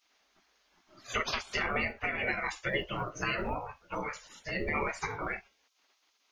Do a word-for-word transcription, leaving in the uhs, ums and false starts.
Successivamente viene trasferito a Zemun, dove si stende come sangue.